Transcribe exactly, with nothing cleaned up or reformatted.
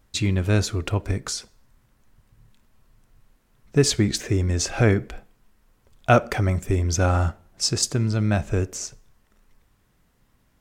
universal topics. This week's theme is hope. Upcoming themes are systems and methods.